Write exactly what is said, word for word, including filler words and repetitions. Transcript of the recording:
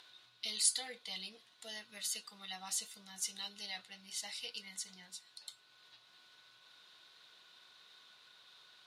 El storytelling puede verse como la base fundacional del aprendizaje y la enseñanza.